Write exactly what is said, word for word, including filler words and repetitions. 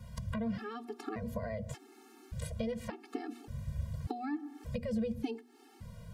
I don't have the time for it. It's ineffective. Or because we think